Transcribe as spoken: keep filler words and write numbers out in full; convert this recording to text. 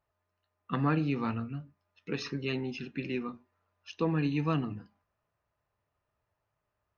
– А Марья Ивановна? – спросил я нетерпеливо. – Что Марья Ивановна?